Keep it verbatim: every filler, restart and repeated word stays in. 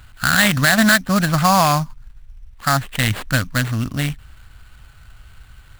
I'd rather not go to the hall, Crossjay spoke resolutely.